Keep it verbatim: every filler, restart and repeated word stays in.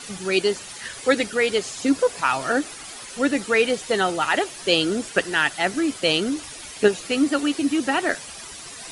greatest, we're the greatest superpower. We're the greatest in a lot of things, but not everything. There's things that we can do better.